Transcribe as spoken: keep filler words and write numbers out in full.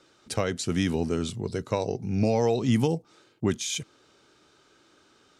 types of evil. There's what they call moral evil, which